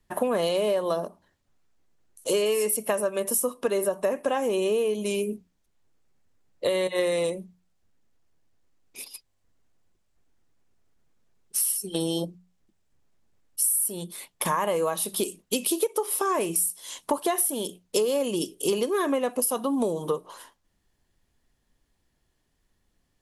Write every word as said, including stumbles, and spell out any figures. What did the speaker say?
com ela. Esse casamento surpresa até pra ele. É, sim. Sim, cara, eu acho que. E o que que tu faz? Porque assim, ele, ele não é a melhor pessoa do mundo.